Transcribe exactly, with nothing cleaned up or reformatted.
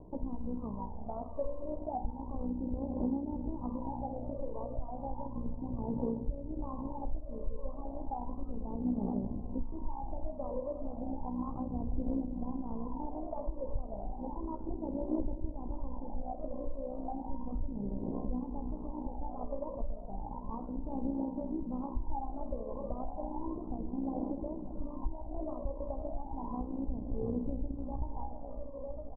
ठाकुर होगा। बात करेंगे कि अपना कौन सी लोग उन्होंने अपने अभिनय कला की शुरुआत चार बार बीच में आए थे, तेजी लागने आते थे जहाँ ये काफी के किरदार में लगे। इसके साथ साथ बॉलीवुड नदी निकलना और राष्ट्रीय निकलना नायक में उन्होंने काफी देखा है, लेकिन अपने करियर में सबसे ज्यादा मौजूदा तेरे केवल मन फिल्मों से मिले, जहाँ तक कि तुम्हें देखा काफी ज्यादा पसंद है। आप इनके अभिनय से भी बहुत सराहना दे रहे हो। बात करेंगे उनकी पर्सनल लाइफ से, क्योंकि अपने माता पिता के साथ लंबा नहीं होती, सोशल मीडिया का